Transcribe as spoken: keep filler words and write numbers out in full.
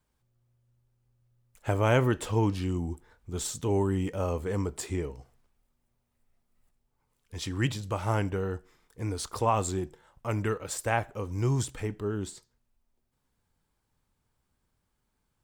Have I ever told you the story of Emmett Till? And she reaches behind her in this closet under a stack of newspapers.